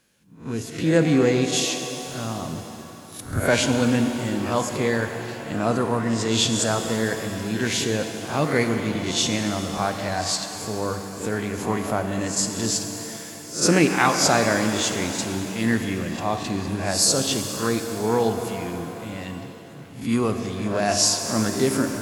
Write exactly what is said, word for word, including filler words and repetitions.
With P W H, um, Professional Women in Healthcare, and other organizations out there in leadership, how great would it be to get Shannon on the podcast for thirty to forty-five minutes and just somebody outside our industry to interview and talk to who has such a great worldview and view of the U S from a different